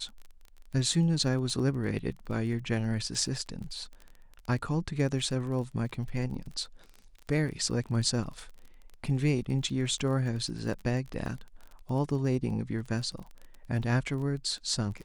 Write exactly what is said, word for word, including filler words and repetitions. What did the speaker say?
As soon as I was liberated by your generous assistance, I called together several of my companions, fairies like myself, conveyed into your storehouses at Baghdad all the lading of your vessel, and afterwards sunk it.